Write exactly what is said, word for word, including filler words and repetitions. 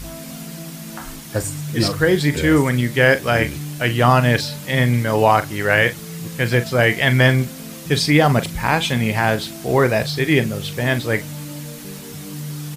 That's, it's know, crazy too yeah. when you get like a Giannis in Milwaukee, right? Because it's like, and then to see how much passion he has for that city and those fans, like